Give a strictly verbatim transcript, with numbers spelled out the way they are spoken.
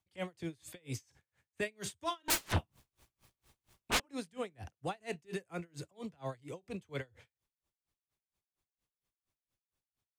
camera to his face, saying, "Respond now." Nobody was doing that. Whitehead did it under his own power. He opened Twitter.